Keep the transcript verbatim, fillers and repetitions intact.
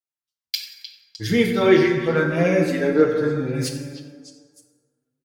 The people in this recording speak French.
Juif d'origine polonaise, il avait obtenu l'inscription.